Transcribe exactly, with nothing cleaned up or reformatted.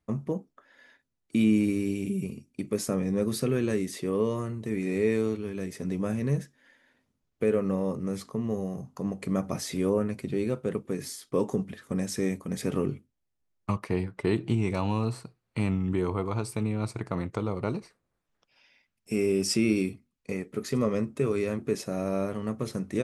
campo. Y, y pues también me gusta lo de la edición de videos, lo de la edición de imágenes, pero no, no es como, como que me apasione, que yo diga, pero pues puedo cumplir con ese, con ese rol. Ok, ok. Y digamos, ¿en videojuegos has tenido acercamientos laborales? Eh, sí, eh, próximamente voy a empezar una pasantía